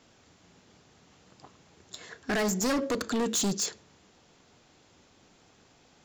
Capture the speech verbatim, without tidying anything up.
раздел подключить